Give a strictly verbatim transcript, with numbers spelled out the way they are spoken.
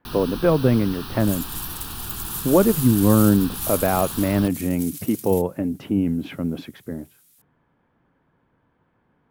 people in the building and your tenants. What have you learned about managing people and teams from this experience?